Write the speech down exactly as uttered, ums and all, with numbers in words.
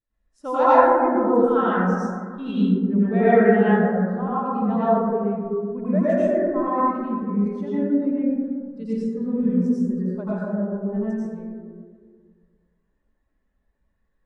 So after several times, he, in a wary manner, talking delicately, would venture to try to introduce gently disillusions to this questionable tendency.